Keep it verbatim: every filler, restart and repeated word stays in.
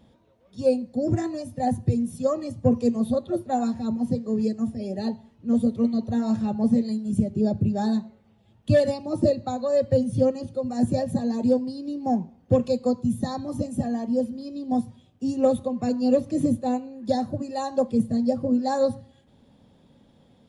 quien cubra nuestras pensiones, porque nosotros trabajamos en gobierno federal, nosotros no trabajamos en la iniciativa privada. Queremos el pago de pensiones con base al salario mínimo, porque cotizamos en salarios mínimos y los compañeros que se están ya jubilando, que están ya jubilados,